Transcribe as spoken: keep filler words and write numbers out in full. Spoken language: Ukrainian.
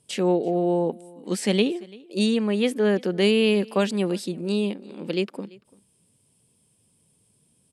чи у, у селі, і ми їздили туди кожні вихідні влітку.